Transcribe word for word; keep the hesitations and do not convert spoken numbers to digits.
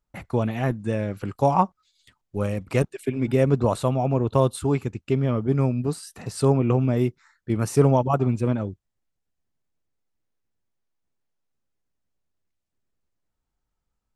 ضحك وانا قاعد آه، في القاعه. وبجد فيلم جامد، وعصام عمر وطه دسوقي كانت الكيمياء ما بينهم، بص تحسهم اللي هم ايه، بيمثلوا مع بعض من زمان قوي.